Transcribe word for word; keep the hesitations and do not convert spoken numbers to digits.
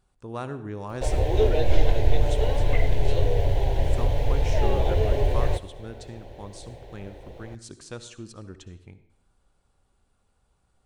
The latter realized that all the red was He felt quite sure that Running Fox was meditating upon some plan for bringing success to his undertaking.